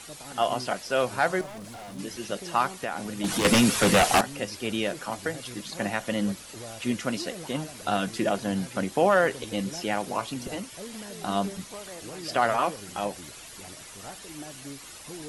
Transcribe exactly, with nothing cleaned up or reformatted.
I'll, I'll start. So, hi everyone. Um, this is a talk that I'm going to be giving for the Arc Cascadia conference, which is going to happen in June twenty-second, uh, two thousand twenty-four in Seattle, Washington. Um, start off, I'll